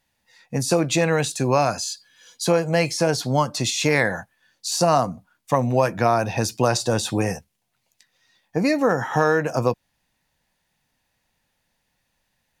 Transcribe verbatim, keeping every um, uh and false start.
and so generous to us. So it makes us want to share some from what God has blessed us with. Have you ever heard of a